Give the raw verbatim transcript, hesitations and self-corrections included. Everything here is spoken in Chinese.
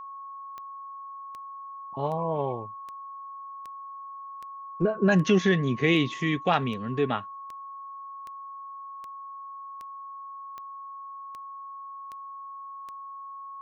哦，那那就是你可以去挂名，对吗？